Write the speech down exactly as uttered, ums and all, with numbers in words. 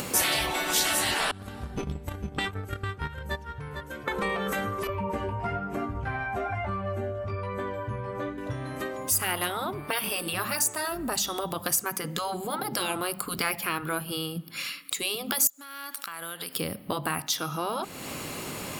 سلام، من هلیا هستم و شما با قسمت دوم دارمای کودک همراهین. توی این قسمت قراره که با بچه ها